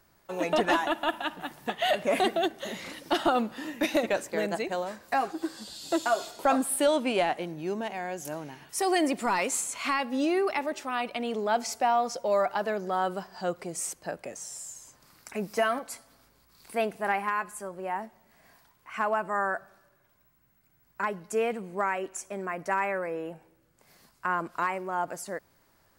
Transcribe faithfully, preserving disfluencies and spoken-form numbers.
Way to that. Okay. Um, you got scared Lindsay? Of that pillow? Oh. Oh. From oh. Sylvia in Yuma, Arizona. So, Lindsay Price, have you ever tried any love spells or other love hocus pocus? I don't think that I have, Sylvia. However, I did write in my diary, um, I love a certain